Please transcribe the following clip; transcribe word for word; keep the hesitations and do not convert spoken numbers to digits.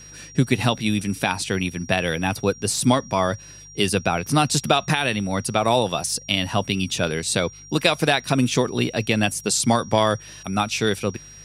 who could help you even faster and even better. And that's what the Smart Bar is about. It's not just about Pat anymore. It's about all of us and helping each other. So look out for that coming shortly. Again, that's the Smart Bar. I'm not sure if it'll be